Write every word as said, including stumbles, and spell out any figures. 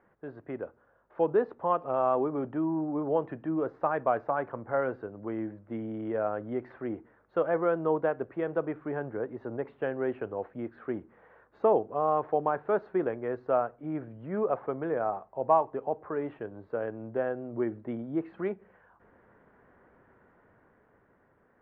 This is Peter. For this part, uh, we will do. We want to do a side-by-side comparison with the uh, E X three. So everyone know that the P M W three hundred is the next generation of E X three. So uh, for my first feeling is, uh, if you are familiar about the operations and then with the E X three,